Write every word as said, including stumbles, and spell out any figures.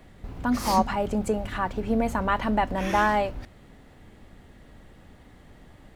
ต้องขออภัยจริงๆค่ะที่พี่ไม่สามารถทำแบบนั้นได้